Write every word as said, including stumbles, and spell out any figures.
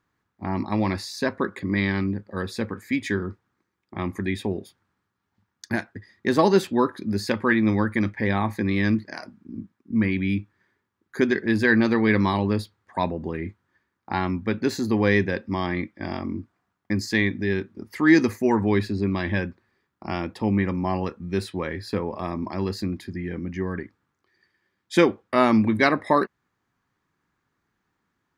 um, I want a separate command or a separate feature um, for these holes. Uh, is all this work, the separating the work, going to pay off in the end? Uh, maybe. Could there? Is there another way to model this? Probably. Um, but this is the way that my um, insane the, the three of the four voices in my head uh, told me to model it this way. So um, I listened to the uh, majority. So um, we've got a part.